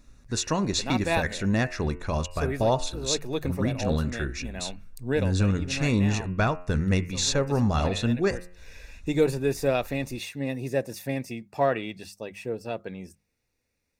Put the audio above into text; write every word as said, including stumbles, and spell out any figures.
The strongest heat effects are naturally caused by so bosses like, like and regional intrusions, you know, riddle, and the zone of change right about them may be several miles in width. He goes to this uh, fancy schman. He's at this fancy party. He just like shows up and he's